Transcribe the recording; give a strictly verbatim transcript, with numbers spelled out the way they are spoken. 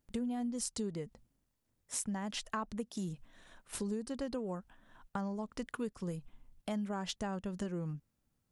Dunya understood it, snatched up the key, flew to the door, unlocked it quickly, and rushed out of the room.